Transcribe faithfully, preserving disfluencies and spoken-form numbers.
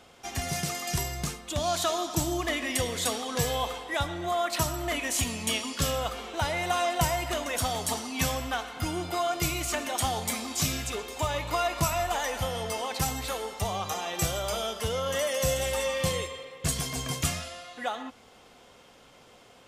左手鼓那个右手锣，让我唱那个新年歌。来来来，各位好朋友呐，如果你想要好运气，就快快快来和我唱首快乐歌哎，让。